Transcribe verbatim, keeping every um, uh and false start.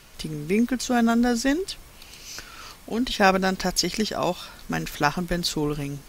Winkel zueinander sind. Und ich habe dann tatsächlich auch meinen flachen Benzolring.